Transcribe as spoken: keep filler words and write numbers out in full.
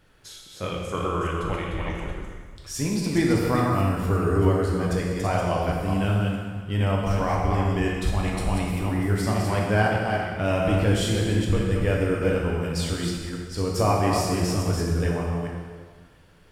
So for her in twenty twenty-three. Seems to be the front runner for whoever's going to take the title off Athena, you know, probably mid twenty twenty-three or something like that, uh, because she's been putting together a bit of a win streak. So it's obviously something that they want to win.